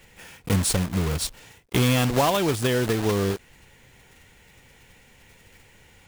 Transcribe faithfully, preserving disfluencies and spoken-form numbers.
in Saint Louis. And while I was there, they were